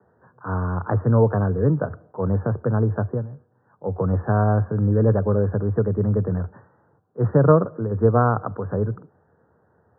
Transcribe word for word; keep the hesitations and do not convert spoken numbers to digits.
a, a ese nuevo canal de ventas, con esas penalizaciones o con esos niveles de acuerdo de servicio que tienen que tener. Ese error les lleva a, pues, a ir